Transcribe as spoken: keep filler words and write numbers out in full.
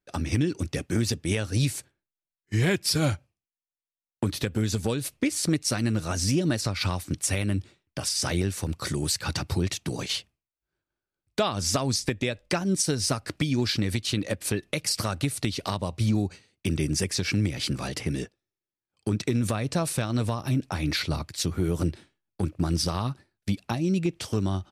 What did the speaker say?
am Himmel, und der böse Bär rief: »Jetzt!« Und der böse Wolf biss mit seinen rasiermesserscharfen Zähnen das Seil vom Kloßkatapult durch. Da sauste der ganze Sack Bio-Schneewittchenäpfel, extra giftig, aber Bio, in den sächsischen Märchenwaldhimmel. Und in weiter Ferne war ein Einschlag zu hören, und man sah, wie einige Trümmer